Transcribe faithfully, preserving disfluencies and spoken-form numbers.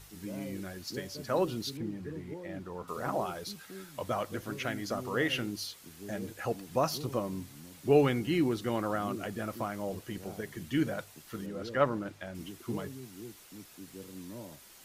the United States intelligence community and or her allies about different Chinese operations and help bust them, Guo Wengi was going around identifying all the people that could do that for the U S government and who might